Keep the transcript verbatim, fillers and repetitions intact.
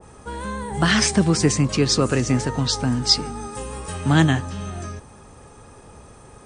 Basta você sentir sua presença constante. Mana.